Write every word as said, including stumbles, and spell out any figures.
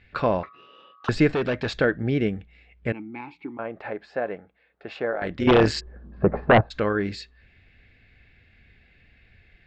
call to see if they'd like to start meeting in a mastermind type setting to share ideas, success stories,